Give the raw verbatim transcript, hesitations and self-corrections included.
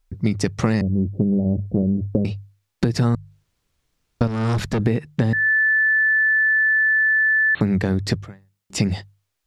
me to prayer meeting last Wednesday, but I laughed a bit then and go to prayer meeting.